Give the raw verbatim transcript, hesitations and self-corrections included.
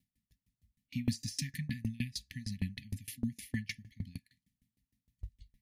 He was the second and last president of the Fourth French Republic.